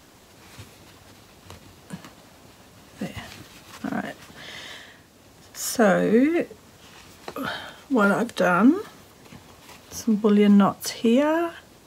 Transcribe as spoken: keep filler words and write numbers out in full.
There. All right. So what I've done, some bullion knots here